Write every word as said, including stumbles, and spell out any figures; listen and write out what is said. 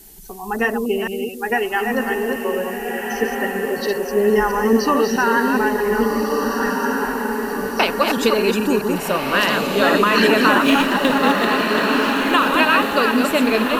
insomma magari, magari cambiano le cose, assistente, cioè si vediamo non solo sani, ma anche non... Eh, può succedere di tutto, insomma, eh, ormai di casare. No, tra l'altro mi sembra che